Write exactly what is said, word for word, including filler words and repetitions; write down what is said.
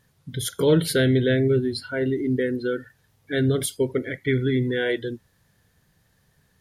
The Scald Sami language is highly endangered and not spoken actively in Neiden.